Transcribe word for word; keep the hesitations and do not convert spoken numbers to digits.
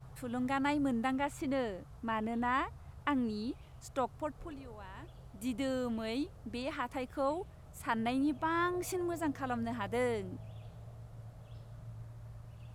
थुलुंगानाय मोनदांगासिनो मानोना आंनि स्टक प'र्टफ'लिय'आ दिदोमै बे हाथाइखौ सान्नायनि बांसिन मोजां खालामनो हादों।